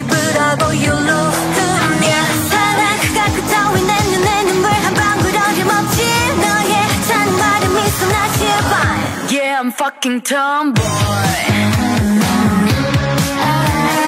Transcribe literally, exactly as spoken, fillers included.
브라보 율로 그냥 사랑 가득 따윈 내 눈에 눈물 한 방울 어림없지 너의 찬 말은 미소 나 제발 Yeah I'm fucking tomboy